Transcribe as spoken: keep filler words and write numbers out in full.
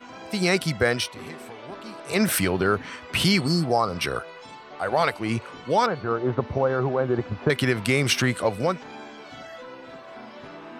The Yankee bench to hit for rookie infielder Pee Wee Waninger. Ironically, Waninger is the player who ended a consecutive game streak of one